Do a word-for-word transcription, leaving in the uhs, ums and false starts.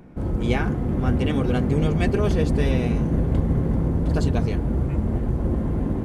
Y ya mantenemos durante unos metros este, esta situación.